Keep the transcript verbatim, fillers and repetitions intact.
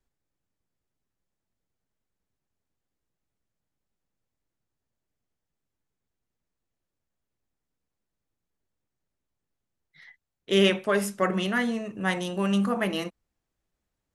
Eh, pues por mí no hay, no hay ningún inconveniente.